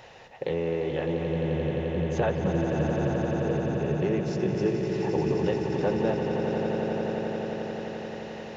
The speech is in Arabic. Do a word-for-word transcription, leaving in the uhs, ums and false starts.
آآ يعني من ساعة ما الlyrics نزلت أو الأغنية بتتغنى